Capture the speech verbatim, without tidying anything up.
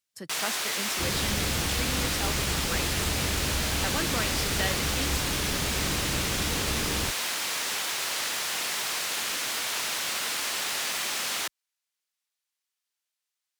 to trust your intuition and treating yourself right. At one point, she said,